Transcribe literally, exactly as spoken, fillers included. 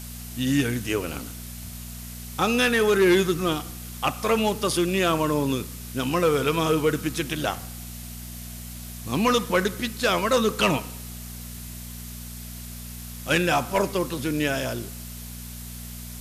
ഈ എഴുതിയവനാണ്. അങ്ങനെ ഒരു എഴുതുന്ന അത്ര മൂത്ത സുന്നിയാവണമെന്ന് നമ്മളെ ഉലമാവ് പഠിപ്പിച്ചിട്ടില്ല. നമ്മൾ പഠിപ്പിച്ച് അവിടെ നിൽക്കണം. അതിൻ്റെ അപ്പുറത്തോട്ട് സുന്നിയായാൽ